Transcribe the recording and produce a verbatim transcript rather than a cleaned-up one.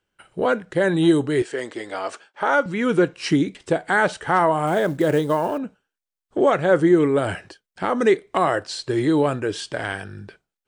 What can you be thinking of? Have you the cheek to ask how I am getting on? What have you learnt? How many arts do you understand?